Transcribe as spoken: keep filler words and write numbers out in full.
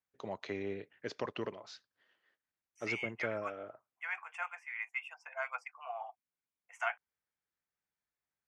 como que es por turnos. Haz de Sí, yo había,